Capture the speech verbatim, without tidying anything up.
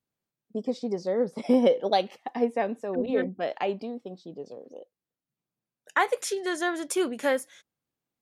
because she deserves it. Like, I sound so mm-hmm. weird, but I do think she deserves it. I think she deserves it too, because